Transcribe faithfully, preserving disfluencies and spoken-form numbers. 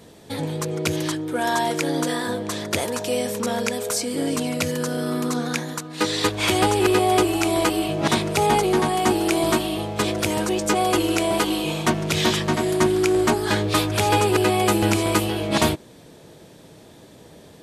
Private love, let me give my love to you. Hey, hey, hey, anyway, every day. Ooh, hey, hey, hey.